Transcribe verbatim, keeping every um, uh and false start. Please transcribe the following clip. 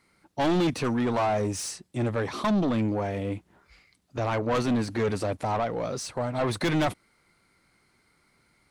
only to realize in a very humbling way that I wasn't as good as I thought I was, right? I was good enough